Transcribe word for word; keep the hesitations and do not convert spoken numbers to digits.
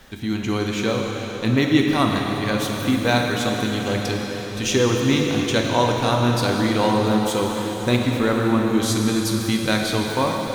If you enjoy the show, and maybe a comment if you have some feedback or something you'd like to, to share with me. I check all the comments, I read all of them, so thank you for everyone who has submitted some feedback so far.